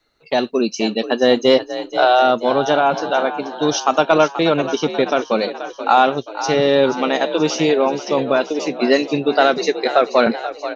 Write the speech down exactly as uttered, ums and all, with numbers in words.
খেয়াল করেছি, দেখা যায় যে আহ, বড় যারা আছে তারা কিন্তু সাদা কালারটাই অনেক বেশি প্রেফার করে। আর হচ্ছে মানে এত বেশি রং চং বা এত বেশি ডিজাইন কিন্তু তারা বেশি প্রেফার করে না।